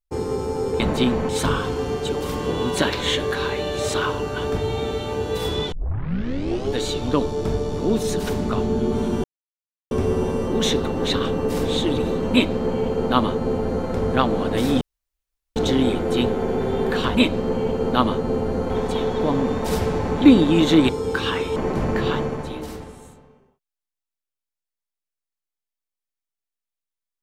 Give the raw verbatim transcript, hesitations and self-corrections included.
金萨就不再是凯撒了。我们的行动如此崇高，不是屠杀，是理念。那么，让我的一只眼睛看念，那么见光明；另一只眼开看见。